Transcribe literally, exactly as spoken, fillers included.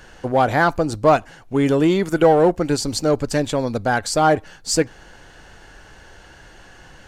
what happens, but we leave the door open to some snow potential on the backside. Six